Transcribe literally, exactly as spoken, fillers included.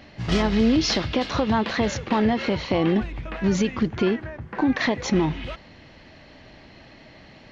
Bienvenue sur quatre-vingt-treize point neuf F M, vous écoutez Concrètement.